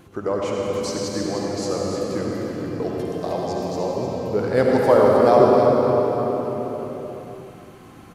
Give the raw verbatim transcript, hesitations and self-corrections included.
Production from sixty-one to seventy-two, we built thousands of them. The amplifier went out of